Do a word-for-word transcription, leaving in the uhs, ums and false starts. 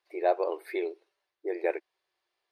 tirava el fil i allargava